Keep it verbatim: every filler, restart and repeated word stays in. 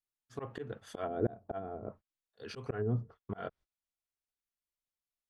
كده، فلأ شكرًا يا ما